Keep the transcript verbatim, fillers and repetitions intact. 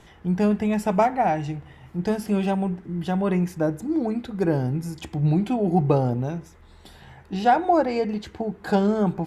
Então eu tenho essa bagagem. Então, assim, eu já, já morei em cidades muito grandes, tipo, muito urbanas. Já morei ali, tipo, campo,